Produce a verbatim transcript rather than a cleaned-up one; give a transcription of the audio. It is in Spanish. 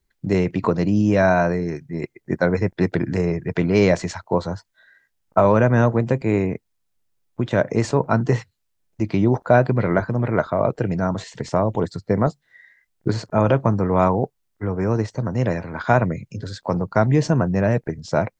de piconería, de, de, de tal vez de, de, pe- de- de peleas y esas cosas. Ahora me he dado cuenta que, pucha, eso antes de que yo buscaba que me relaje, no me relajaba, terminaba más estresado por estos temas. Entonces, ahora cuando lo hago, lo veo de esta manera, de relajarme. Entonces, cuando cambio esa manera de pensar,